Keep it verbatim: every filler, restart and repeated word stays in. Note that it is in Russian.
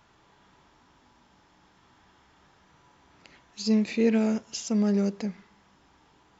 земфира самолеты